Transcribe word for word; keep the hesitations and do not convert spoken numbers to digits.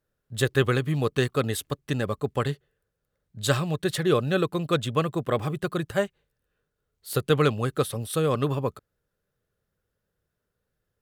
ଯେତେବେଳେ ବି ମୋତେ ଏକ ନିଷ୍ପତ୍ତି ନେବାକୁ ପଡ଼େ, ଯାହା ମୋତେ ଛାଡ଼ି ଅନ୍ୟ ଲୋକଙ୍କ ଜୀବନକୁ ପ୍ରଭାବିତ କରିଥାଏ, ସେତେବେଳେ ମୁଁ ଏକ ସଂଶୟ ଅନୁଭବ କ